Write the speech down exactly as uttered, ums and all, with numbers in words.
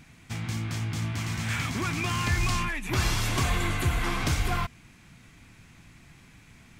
With my mind.